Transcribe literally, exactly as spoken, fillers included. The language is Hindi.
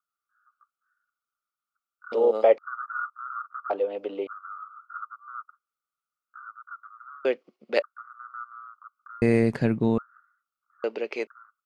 दो पेट पाले हुए बिल्ली। खरगोश सब रखे।